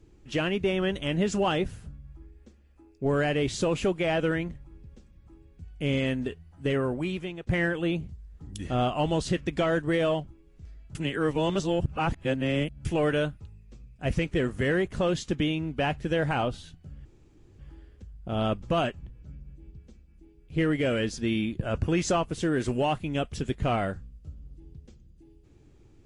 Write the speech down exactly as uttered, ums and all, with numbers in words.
Johnny Damon and his wife were at a social gathering, and they were weaving, apparently, yeah. uh, almost hit the guardrail. Florida. I think they're very close to being back to their house. Uh, but here we go, as the uh, police officer is walking up to the car.